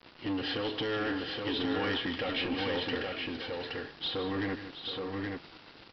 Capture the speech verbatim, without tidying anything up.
In the filter, in the filter is a noise reduction noise filter. reduction filter. So we're gonna so we're gonna